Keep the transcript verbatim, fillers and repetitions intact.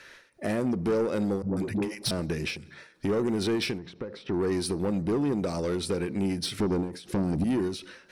and the Bill and Melinda Gates Foundation. The organization expects to raise the one billion dollars that it needs for the next five years